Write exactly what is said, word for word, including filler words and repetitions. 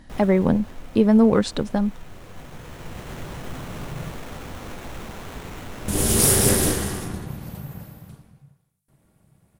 Everyone, even the worst of them.